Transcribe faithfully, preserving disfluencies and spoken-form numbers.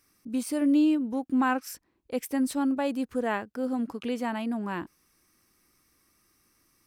बिसोरनि bookmarks, extension बायदिफोरा गोहोम खोख्लैजानाय नङा।